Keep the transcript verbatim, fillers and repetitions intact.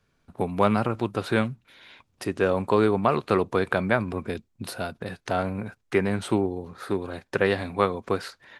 con buena reputación, si te da un código malo, te lo puede cambiar porque, o sea, están, tienen su, sus estrellas en juego, pues.